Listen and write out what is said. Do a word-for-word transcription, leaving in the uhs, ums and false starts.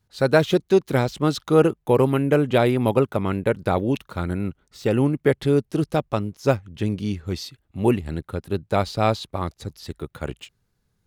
سداہ شیتھ تہٕ ترے ہَس منٛز کٔر کورومنڈل جایہ مو٘غل کمانڈر داؤد خانن سیلون پیٹھٕ تٔرہ تا پنژہ جنگی ہٕسہِ مو٘لہِ ہینہٕ خٲطرٕ دہَ ساس پانژھ ہتھ سِکہٕ خرچ ۔